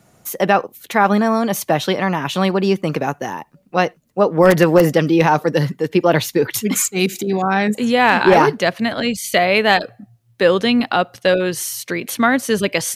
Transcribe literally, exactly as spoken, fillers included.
about traveling alone, especially internationally. What do you think about that? What what words of wisdom do you have for the, the people that are spooked? Safety wise? Yeah, yeah, I would definitely say that building up those street smarts is like a